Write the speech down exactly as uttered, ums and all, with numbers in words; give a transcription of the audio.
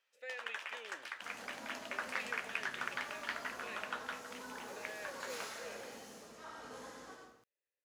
Family Feud.